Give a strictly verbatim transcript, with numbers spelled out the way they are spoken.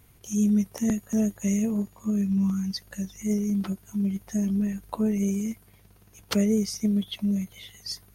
Iyi mpeta yagaragaye ubwo uyu muhanzikazi yaririmbaga mu gitaramo yakoreye i Paris mu cyumweru gishize